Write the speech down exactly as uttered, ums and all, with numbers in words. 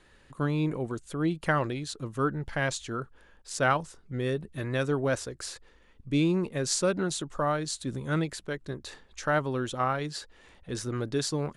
green over three counties of verdant pasture, South, Mid, and Nether Wessex, being as sudden a surprise to the unexpectant traveler's eyes as the medicinal